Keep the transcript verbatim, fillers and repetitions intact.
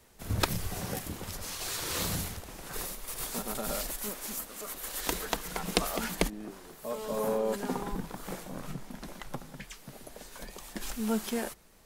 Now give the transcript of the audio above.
Uh-oh. Look at